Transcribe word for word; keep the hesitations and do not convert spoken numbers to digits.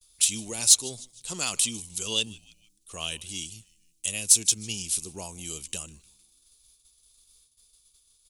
"You rascal, come out, you villain!" cried he, "and answer to me for the wrong you have done."